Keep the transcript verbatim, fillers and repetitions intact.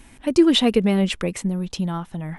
I do wish I could manage breaks in the routine oftener.